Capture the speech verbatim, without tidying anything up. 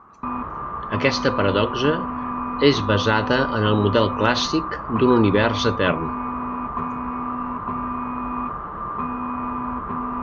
Aquesta paradoxa és basada en el model clàssic d'un univers etern.